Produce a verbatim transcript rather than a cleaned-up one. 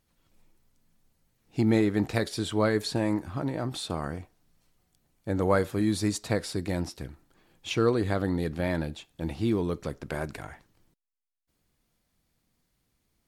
He may even text his wife saying, honey, I'm sorry. And the wife will use these texts against him, surely having the advantage, and he will look like the bad guy.